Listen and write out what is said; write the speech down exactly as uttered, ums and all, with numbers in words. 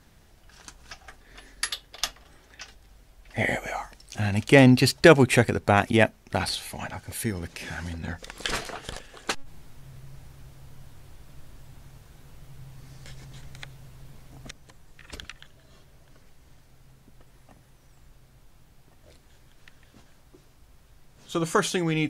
Here we are. And again, just double check at the back. Yep, that's fine. I can feel the cam in there. So the first thing we need